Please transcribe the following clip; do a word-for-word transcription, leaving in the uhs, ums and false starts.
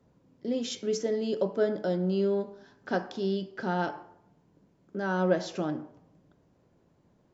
Lish recently opened a new Yakizakana restaurant